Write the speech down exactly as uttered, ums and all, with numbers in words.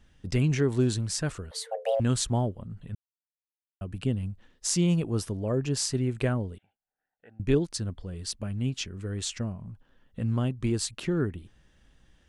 The danger of losing Sepphoris would be no small one. In the beginning, seeing it was the largest city of Galilee, and built in a place by nature very strong, and might be a security